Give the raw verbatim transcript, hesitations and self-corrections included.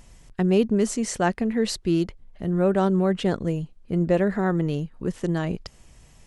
I made Missy slacken her speed and rode on more gently, in better harmony with the night.